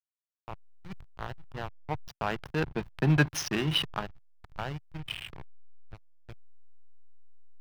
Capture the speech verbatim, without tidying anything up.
An der Nordseite befindet sich ein Dreigeschoss